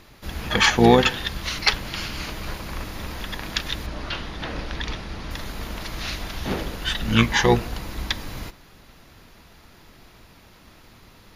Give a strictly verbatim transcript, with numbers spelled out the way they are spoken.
Push forward. Neutral.